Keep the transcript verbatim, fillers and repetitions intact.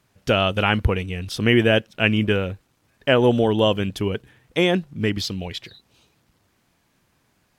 uh, that I'm putting in. So maybe that I need to add a little more love into it, and maybe some moisture.